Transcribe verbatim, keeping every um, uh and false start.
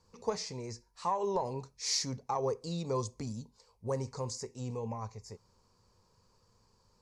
The question is, how long should our emails be when it comes to email marketing?